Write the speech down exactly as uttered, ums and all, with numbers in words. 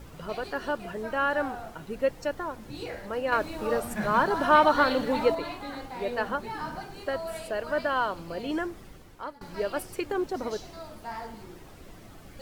भवतः भण्डारम् अभिगच्छता मया तिरस्कारभावः अनुभूयते, यतः तत् सर्वदा मलिनम् अव्यवस्थितं च भवति।